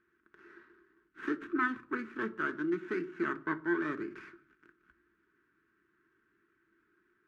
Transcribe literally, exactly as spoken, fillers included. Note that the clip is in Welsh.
Sut mae'r gweithredoedd yn effeithio ar bobl eraill?